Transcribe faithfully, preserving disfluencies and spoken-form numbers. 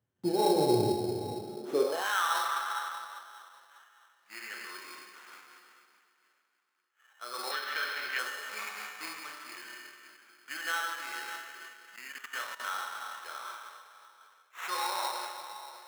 Whoa. So now, Gideon believes. And the Lord says to him, peace be with you. Do not fear. You shall not die. So